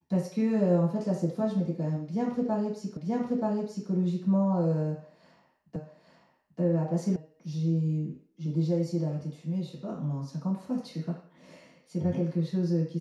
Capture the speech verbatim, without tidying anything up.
Parce que, heu, en fait, là, cette fois, je m'étais quand même bien préparée psycho bien préparée psychologiquement, heu heu heu, à passer le j'ai j'ai déjà essayé d'arrêter de fumer, je sais pas, au moins cinquante fois, tu vois? C'est pas Mmh mh. quelque chose, heu, qui